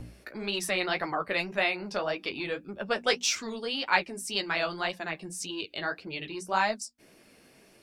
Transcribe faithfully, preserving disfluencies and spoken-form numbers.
me saying like a marketing thing to like get you to, but like truly I can see in my own life and I can see in our community's lives,